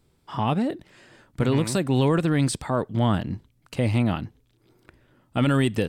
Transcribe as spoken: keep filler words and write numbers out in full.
Hobbit, but mm-hmm. it looks like Lord of the Rings Part One. Okay, hang on. I'm going to read this.